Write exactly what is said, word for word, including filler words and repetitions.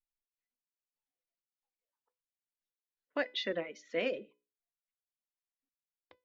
What should I say?